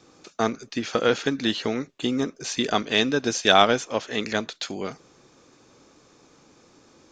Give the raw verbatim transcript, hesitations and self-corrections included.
An die Veröffentlichung gingen sie am Ende des Jahres auf England-Tour.